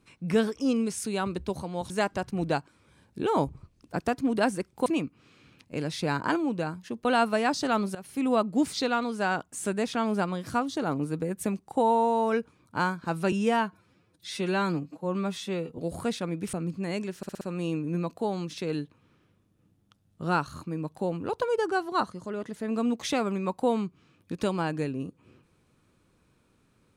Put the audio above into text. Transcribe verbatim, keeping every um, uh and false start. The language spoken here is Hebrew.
גרעין מסוים בתוך המוח, זה התת מודע. לא, התת מודע זה קופנים. אלא שהעל מודע, שוב פה להוויה שלנו, זה אפילו הגוף שלנו, זה השדה שלנו, זה המרחב שלנו, זה בעצם כל ההוויה שלנו, כל מה שרוכש שם מביפה, מתנהג לפעמים ממקום של רך, ממקום, לא תמיד אגב רך, יכול להיות לפעמים גם נוקשה, אבל ממקום יותר מעגלי.